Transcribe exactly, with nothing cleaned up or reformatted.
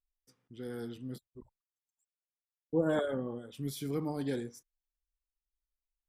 J'ai- Je me suis... Ouais, ouais, ouais, je me suis vraiment régalé.